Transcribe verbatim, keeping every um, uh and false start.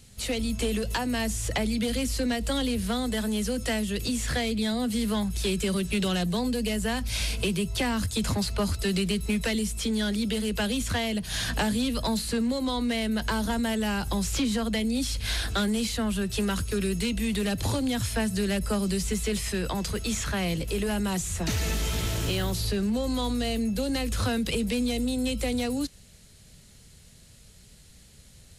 Actualité, le Hamas a libéré ce matin les vingt derniers otages israéliens vivants qui a été retenus dans la bande de Gaza, et des cars qui transportent des détenus palestiniens libérés par Israël arrivent en ce moment même à Ramallah en Cisjordanie. Un échange qui marque le début de la première phase de l'accord de cessez-le-feu entre Israël et le Hamas. Et en ce moment même, Donald Trump et Benjamin Netanyahou